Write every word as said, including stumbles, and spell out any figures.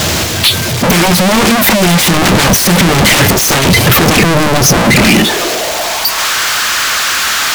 There is no information about settlement at the site for the early Muslim period.